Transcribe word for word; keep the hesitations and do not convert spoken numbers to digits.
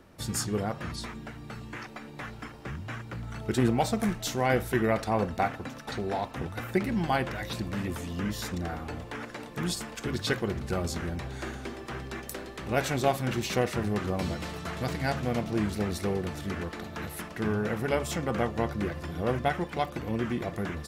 and see what happens. But I'm also going to try to figure out how the backward clock works. I think it might actually be of use now. I'm just going to check what it does again. The light turns off and energy charged for every gun on back. Nothing happened when I use levels lower than three worked on. After every level turned, the backward clock can be activated. However, the backward clock could only be operated once.